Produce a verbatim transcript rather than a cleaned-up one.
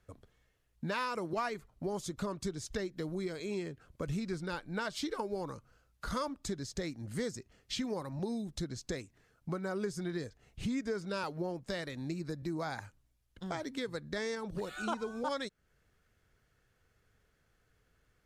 Now the wife wants to come to the state that we are in, but he does not. Not she don't want to come to the state and visit. She want to move to the state. But now listen to this. He does not want that, and neither do I. Nobody mm. give a damn what either one of you.